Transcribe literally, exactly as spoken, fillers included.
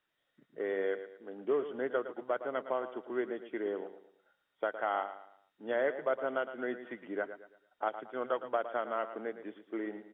eh ndozo noita kuti kubatana kwacho kuve nechirevo. Saka nyaya yekubatana tinoitsigira asi tinoda kubatana kune discipline